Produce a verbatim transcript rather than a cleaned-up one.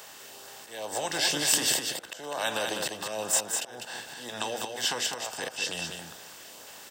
Er wurde schließlich Redakteur einer regionalen Zeitung, die in norwegischer Sprache erschien.